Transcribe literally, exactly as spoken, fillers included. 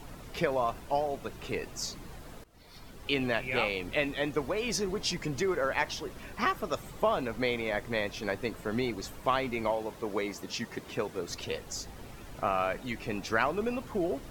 kill off all the kids in that yep. game. And and the ways in which you can do it are actually... Half of the fun of Maniac Mansion, I think, for me, was finding all of the ways that you could kill those kids. Uh, you can drown them in the pool,